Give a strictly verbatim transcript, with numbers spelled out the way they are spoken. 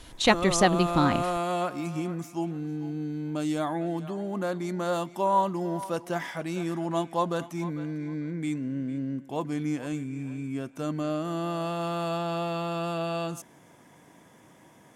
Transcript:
Chapter seventy-five. ثم يعودون لما قالوا فتحرير رقبة من قبل أن يتماس